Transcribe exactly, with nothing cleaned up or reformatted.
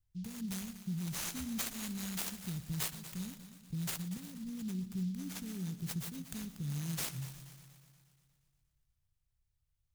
Uganda huheshimu sana siku ya Pasaka kwa sababu ni ukumbusho wa kufufuka kwa Yesu.